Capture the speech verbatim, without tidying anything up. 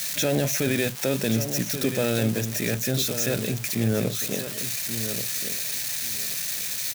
Ocho años fue director del Instituto para la Investigación Social en Criminología.